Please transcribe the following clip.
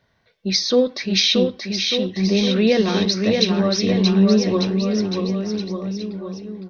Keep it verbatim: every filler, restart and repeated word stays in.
He sought his sheep, his sheep, and then realized that he was in a new world.